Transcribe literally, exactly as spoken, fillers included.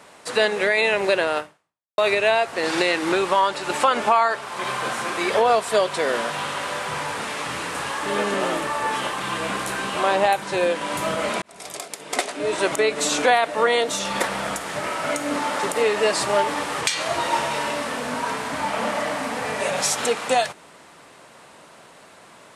It's done draining. I'm gonna plug it up and then move on to the fun part, the oil filter. Mm. Might have to use a big strap wrench to do this one. Gotta stick that